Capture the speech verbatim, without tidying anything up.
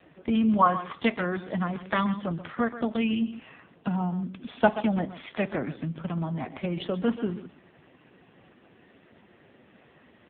theme was stickers, and I found some prickly um, succulent stickers and put them on that page. So this is